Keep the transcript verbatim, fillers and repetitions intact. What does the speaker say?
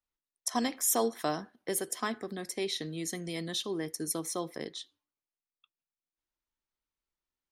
Tonic sulfur is a type of notation using the initial letters of solfege.